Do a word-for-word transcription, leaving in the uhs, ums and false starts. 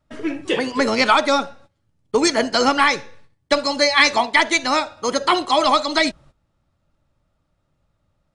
Mày, mày còn nghe rõ chưa? Tôi quyết định từ hôm nay trong công ty ai còn cá chết nữa tôi sẽ tống cổ ra khỏi công ty.